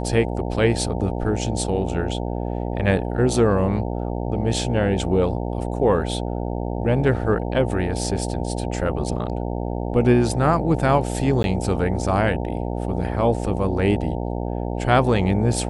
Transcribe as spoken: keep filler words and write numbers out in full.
take the place of the Persian soldiers, and at Erzurum the missionaries will, of course, render her every assistance to Trebizond. But it is not without feelings of anxiety for the health of a lady traveling in this